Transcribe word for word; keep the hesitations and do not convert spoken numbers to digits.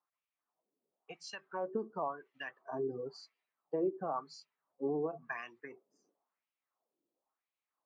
It's a protocol that allows telecoms over bandwidth.